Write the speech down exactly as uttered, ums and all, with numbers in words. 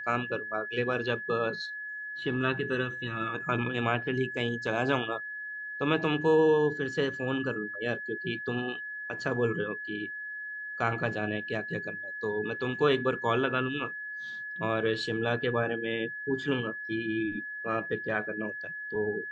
काम करूंगा, अगले बार जब अ, शिमला की तरफ यहाँ हम हिमाचल ही कहीं चला जाऊंगा तो मैं तुमको फिर से फोन कर लूंगा यार, क्योंकि तुम अच्छा बोल रहे हो कि कहाँ कहाँ जाना है, क्या क्या करना है। तो मैं तुमको एक बार कॉल लगा लूंगा और शिमला के बारे में पूछ लूंगा कि वहाँ पे क्या करना होता है। तो